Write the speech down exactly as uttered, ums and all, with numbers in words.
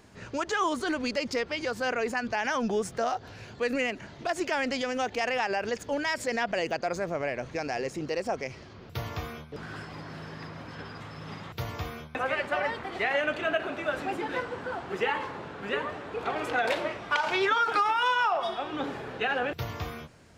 Mucho gusto, Lupita y Chepe, yo soy Roy Santana, un gusto. Pues miren, básicamente yo vengo aquí a regalarles una cena para el catorce de febrero. ¿Qué onda? ¿Les interesa o qué? Ya, ya no quiero andar contigo, así de simple. Pues ya, pues ya, vámonos a la verga. ¡Amigos, no! Vámonos, ya a la verga.